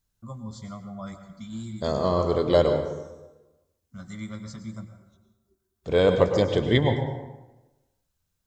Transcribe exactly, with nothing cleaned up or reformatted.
como sino como a discutir y Ah, pero claro. la típica que se pican. Pero era el partido entre primos.